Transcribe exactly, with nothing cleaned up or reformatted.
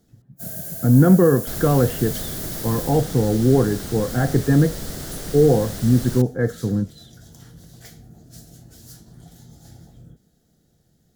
A number of scholarships are also awarded for academic or musical excellence.